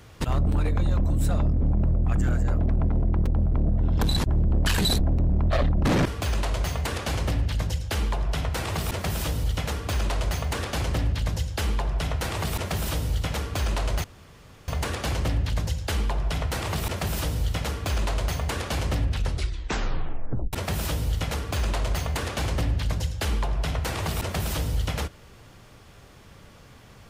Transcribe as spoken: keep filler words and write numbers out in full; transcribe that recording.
लात मारेगा या गुस्सा? आजा आजा।